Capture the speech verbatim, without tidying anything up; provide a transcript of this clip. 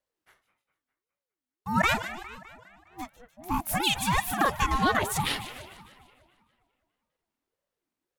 別にジュースなんて飲まないし。